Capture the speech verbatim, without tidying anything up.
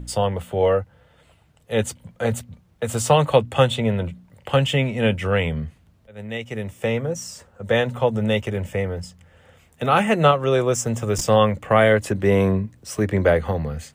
song before. It's it's it's a song called Punching in the Punching in a Dream by The Naked and Famous, a band called The Naked and Famous. And I had not really listened to the song prior to being sleeping bag homeless.